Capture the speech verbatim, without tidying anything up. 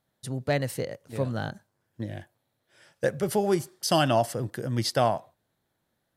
will benefit yeah. from that. Yeah. Before we sign off and we start